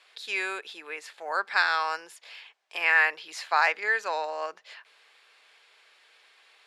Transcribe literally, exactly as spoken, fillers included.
cute. He weighs four pounds and he's five years old.